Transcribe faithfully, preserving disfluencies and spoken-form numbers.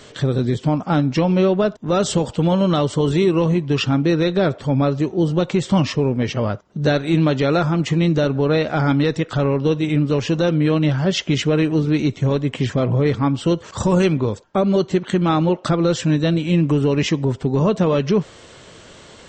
خردستان انجام می‌یابد و ساختمان و نوسازی راه دوشنبه رگر تا مرز ازبکستان شروع می‌شود. در این مجله همچنین درباره اهمیت قرارداد امضا شده میان هشت کشور عضو اتحاد کشورهای همسود خواهیم گفت. اما طبق معمول قبل از شنیدن این گزارش و گفتگوها توجه